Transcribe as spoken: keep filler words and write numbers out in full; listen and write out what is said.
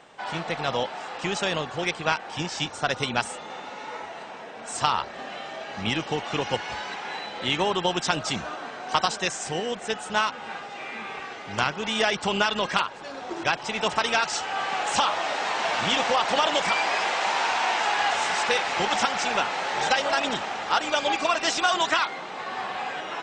金敵など急所への攻撃は禁止されています。さあミルコ・クロコップ、イゴール・ボブチャンチン、果たして壮絶な殴り合いとなるのか。がっちりとふたりが握手。さあミルコは止まるのか。そしてボブチャンチンは時代の波にあるいは飲み込まれてしまうのか。